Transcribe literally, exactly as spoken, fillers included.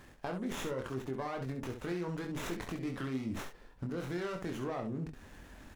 Every circle is divided into three hundred sixty degrees, and as the Earth is round,